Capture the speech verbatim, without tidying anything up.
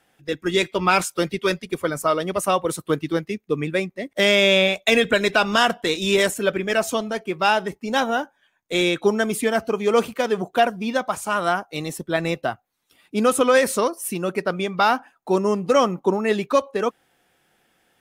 del proyecto Mars veinte veinte, que fue lanzado el año pasado, por eso es veinte veinte, dos mil veinte, eh, en el planeta Marte, y es la primera sonda que va destinada eh, con una misión astrobiológica de buscar vida pasada en ese planeta. Y no solo eso, sino que también va con un dron, con un helicóptero